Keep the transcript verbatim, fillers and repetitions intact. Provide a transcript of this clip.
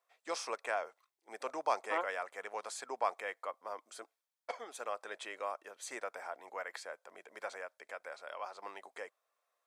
jos sulle käy, niin ton Duban keikan mm. jälkeen, niin voitaisiin se Duban keikka, mä sen, sen ajattelin chigaa, ja siitä tehdään niin kuin erikseen, että mit, mitä se jätti käteensä, ja vähän semmoinen niin kuin keikka.